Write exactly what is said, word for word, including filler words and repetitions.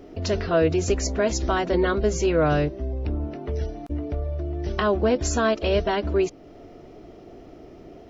code is expressed by the number zero. Our website Airbag Research